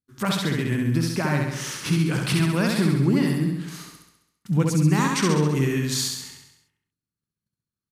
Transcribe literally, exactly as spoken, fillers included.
frustrated, and this guy, he I can't let him win. What's natural is